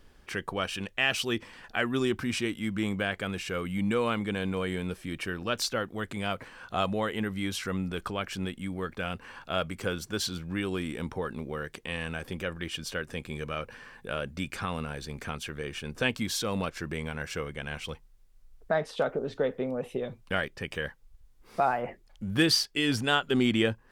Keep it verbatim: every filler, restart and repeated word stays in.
trick question. Ashley, I really appreciate you being back on the show. You know I'm going to annoy you in the future. Let's start working out uh, more interviews from the collection that you worked on uh, because this is really important work, and I think everybody should start thinking about uh, decolonizing conservation. Thank you so much for being on our show again, Ashley. Thanks, Chuck. It was great being with you. All right, take care. Bye. This is Not the Media.